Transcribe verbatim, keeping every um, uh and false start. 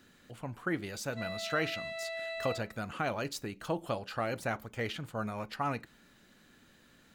from previous administrations. Kotek then highlights the Coquille tribe's application for an electronic